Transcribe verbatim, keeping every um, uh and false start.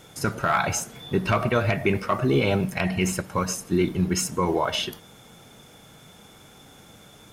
Surprised, the torpedo had been properly aimed at his supposedly invisible warship.